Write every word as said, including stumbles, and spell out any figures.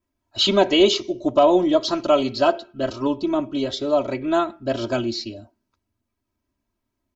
Així mateix ocupava un lloc centralitzat vers l'última ampliació del regne vers Galícia.